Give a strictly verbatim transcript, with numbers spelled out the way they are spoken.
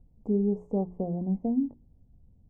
Do you still feel anything?